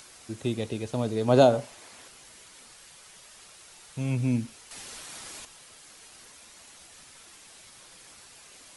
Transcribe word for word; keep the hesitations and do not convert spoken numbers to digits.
ठीक है ठीक है, समझ गए, मजा आ रहा। हम्म हम्म।